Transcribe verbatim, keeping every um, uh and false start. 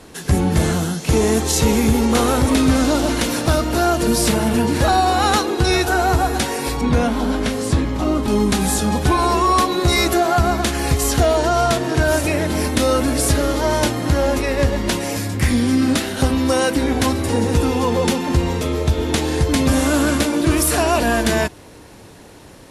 나겠지만 나 아파도 사랑합니다. 나 슬퍼도 웃어봅니다. 사랑해 너를 사랑해 그 한마디를 못해도 나를 사랑해.